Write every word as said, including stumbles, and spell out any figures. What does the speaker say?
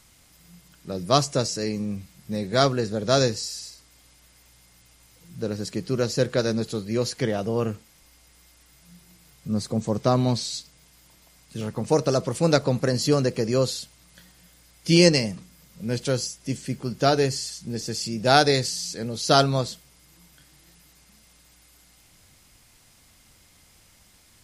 las vastas e innegables verdades de las Escrituras acerca de nuestro Dios Creador, nos confortamos y reconforta la profunda comprensión de que Dios tiene nuestras dificultades, necesidades en los Salmos.